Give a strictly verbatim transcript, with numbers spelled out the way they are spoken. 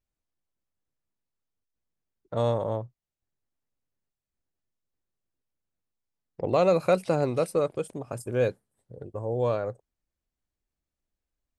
اه اه. والله انا دخلت هندسة قسم حاسبات، اللي هو